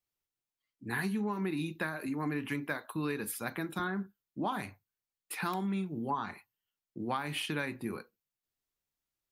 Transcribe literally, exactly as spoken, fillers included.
Now you want me to eat that? You want me to drink that Kool-Aid a second time? Why? Tell me why. Why should I do it?